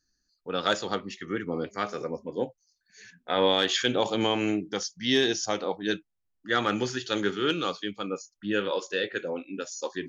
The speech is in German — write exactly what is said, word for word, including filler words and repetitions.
Oder Reis habe ich mich gewöhnt über meinen Vater, sagen wir es mal so. Aber ich finde auch immer, das Bier ist halt auch, ja, man muss sich dran gewöhnen. Auf jeden Fall das Bier aus der Ecke da unten, das ist auf jeden